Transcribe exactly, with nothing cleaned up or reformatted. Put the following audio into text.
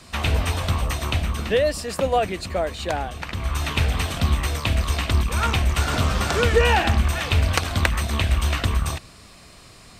This is the luggage cart shot. Yeah!